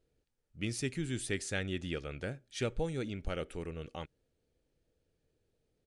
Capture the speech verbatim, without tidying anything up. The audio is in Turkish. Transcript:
bin sekiz yüz seksen yedi yılında Japonya İmparatorunun am